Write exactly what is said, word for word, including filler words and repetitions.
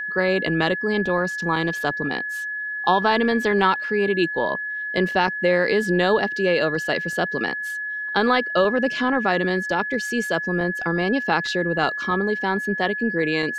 grade and medically endorsed line of supplements. All vitamins are not created equal. In fact, there is no F D A oversight for supplements. Unlike over-the-counter vitamins, Doctor C supplements are manufactured without commonly found synthetic ingredients